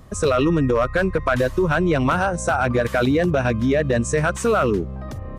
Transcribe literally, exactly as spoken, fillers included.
Selalu mendoakan kepada Tuhan Yang Maha Esa agar kalian bahagia dan sehat selalu.